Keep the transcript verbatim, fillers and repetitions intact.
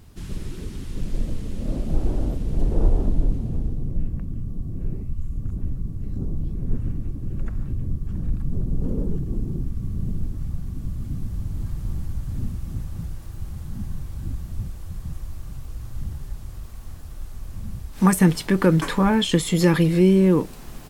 Moi, c'est un petit peu comme toi, je suis arrivée